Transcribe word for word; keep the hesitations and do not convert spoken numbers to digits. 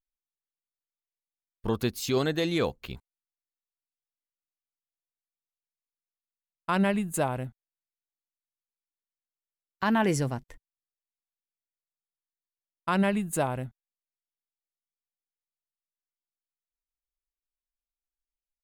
Protezione degli occhi. Analizzare. Analyzovat. Analizzare.